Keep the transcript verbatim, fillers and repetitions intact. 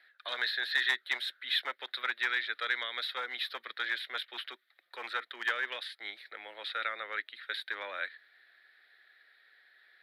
Ale myslím si, že tím spíš jsme potvrdili, že tady máme své místo, protože jsme spoustu koncertů udělali vlastních, nemohlo se hrát na velikých festivalech.